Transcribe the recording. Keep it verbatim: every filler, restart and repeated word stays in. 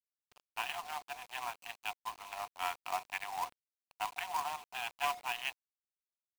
Eu vreau să revin la ce a spus dumneavoastră anterior. În primul rând, pe asta este